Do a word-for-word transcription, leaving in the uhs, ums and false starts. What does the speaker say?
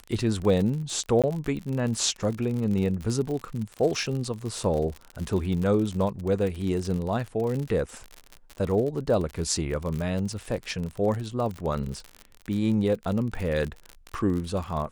It is when, storm-beaten and struggling in the invisible convulsions of the soul, until he knows not whether he is in life or in death, that all the delicacy of a man's affection for his loved ones, being yet unimpaired, proves a heart